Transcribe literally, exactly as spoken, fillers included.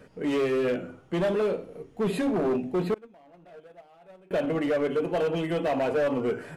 പിന്നെ നമ്മള് കുശു പോവും. കുശുവിന് മണം ഉണ്ടാവില്ല, അത് ആരാന്ന് കണ്ടുപിടിക്കാൻ പറ്റില്ല. അത് പറയുമ്പോൾ എനിക്ക് തമാശ വന്നത്,